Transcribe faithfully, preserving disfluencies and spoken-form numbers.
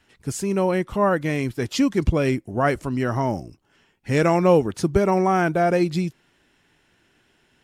casino and card games that you can play right from your home. Head on over to bet online dot a g.